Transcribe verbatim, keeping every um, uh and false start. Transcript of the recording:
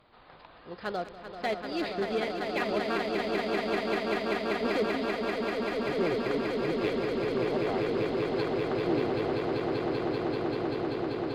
我们看到在第一时间亚伯拉罕